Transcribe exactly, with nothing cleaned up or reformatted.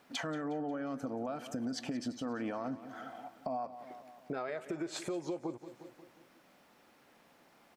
turn it all the way onto the left. In this case, it's already on. Uh, now, after this fills up with